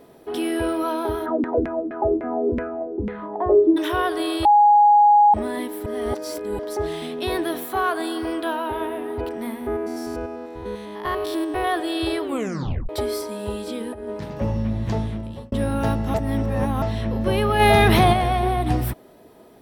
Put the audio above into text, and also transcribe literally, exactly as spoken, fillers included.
You are, I can hardly. My flesh sloops in the falling darkness. I can barely wait to see you. In your apartment, we were.